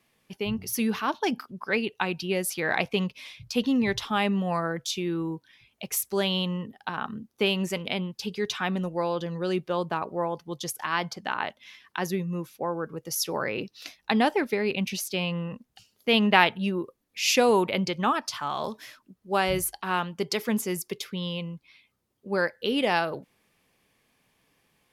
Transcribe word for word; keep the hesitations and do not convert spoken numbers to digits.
I think. So you have like great ideas here. I think taking your time more to explain um, things and, and take your time in the world and really build that world will just add to that as we move forward with the story. Another very interesting thing that you showed and did not tell was um, the differences between where Ada